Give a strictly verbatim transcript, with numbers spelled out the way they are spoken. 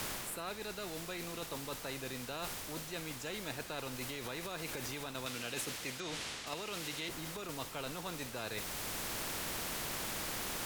ಸಾವಿರದ ಒಂಬೈನೂರ ತೊಂಬತ್ತೈದರಿಂದ ಉದ್ಯಮಿ ಜೈ ಮೆಹ್ತಾರೊಂದಿಗೆ ವೈವಾಹಿಕ ಜೀವನವನ್ನು ನಡೆಸುತ್ತಿದ್ದು ಅವರೊಂದಿಗೆ ಇಬ್ಬರು ಮಕ್ಕಳನ್ನು ಹೊಂದಿದ್ದಾರೆ.